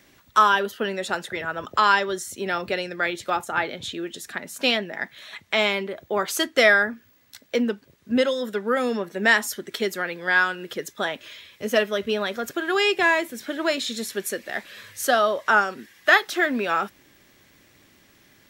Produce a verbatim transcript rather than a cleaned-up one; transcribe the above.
I was putting their sunscreen on them. I was, you know, getting them ready to go outside, and she would just kind of stand there and, or sit there in the middle of the room of the mess with the kids running around and the kids playing. Instead of like being like, let's put it away, guys, let's put it away, she just would sit there. So, um, that turned me off.